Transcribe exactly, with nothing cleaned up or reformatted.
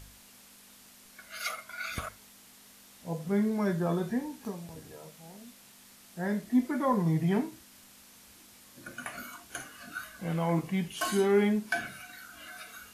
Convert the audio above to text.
I'll bring my gelatin to my gas on and keep it on medium, and I'll keep stirring